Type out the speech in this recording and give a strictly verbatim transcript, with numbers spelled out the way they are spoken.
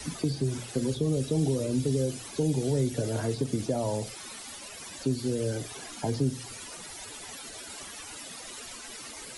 就是怎么说呢？中国人这个中国味可能还是比较，就是还是